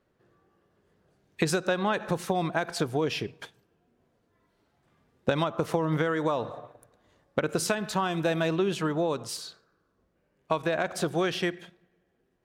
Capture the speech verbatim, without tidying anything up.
is that they might perform acts of worship. They might perform very well, but at the same time they may lose rewards of their acts of worship